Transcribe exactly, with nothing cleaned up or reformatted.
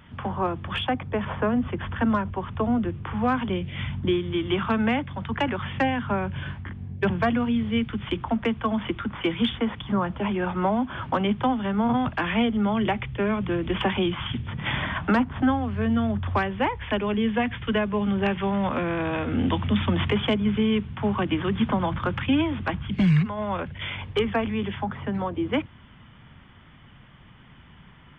Pour, pour chaque personne, c'est extrêmement important de pouvoir les, les, les, les remettre, en tout cas leur faire... Euh, leur valoriser toutes ces compétences et toutes ces richesses qu'ils ont intérieurement en étant vraiment réellement l'acteur de, de sa réussite. Maintenant, venons aux trois axes. Alors les axes, tout d'abord, nous avons euh, donc nous sommes spécialisés pour des audits en entreprise, bah, typiquement euh, évaluer le fonctionnement des équipes.